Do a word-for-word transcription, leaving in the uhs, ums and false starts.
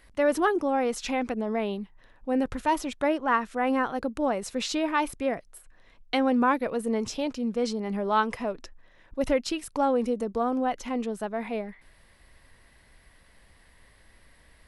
There was one glorious tramp in the rain, when the professor's great laugh rang out like a boy's for sheer high spirits, and when Margaret was an enchanting vision in her long coat, with her cheeks glowing through the blown wet tendrils of her hair.